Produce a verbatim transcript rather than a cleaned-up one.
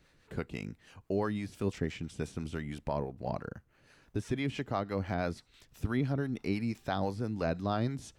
cooking or use filtration systems or use bottled water. The city of Chicago has three hundred eighty thousand lead lines